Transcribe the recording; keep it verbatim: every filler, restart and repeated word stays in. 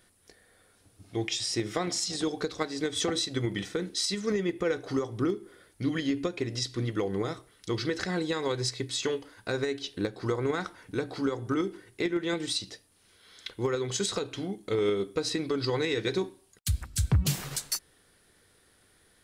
Donc c'est vingt-six euros quatre-vingt-dix-neuf sur le site de MobileFun. Si vous n'aimez pas la couleur bleue, n'oubliez pas qu'elle est disponible en noir. Donc je mettrai un lien dans la description avec la couleur noire, la couleur bleue et le lien du site. Voilà, donc ce sera tout. Euh, passez une bonne journée et à bientôt.